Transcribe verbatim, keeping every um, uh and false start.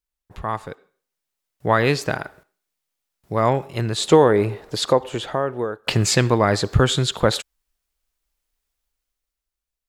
profit. Why is that? Well, in the story, the sculptor's hard work can symbolize a person's quest